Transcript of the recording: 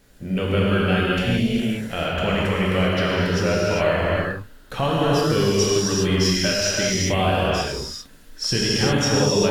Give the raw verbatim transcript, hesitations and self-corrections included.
November nineteenth, uh, twenty twenty-five Journal Gazette Bar. Congress votes to release Epstein files. City Council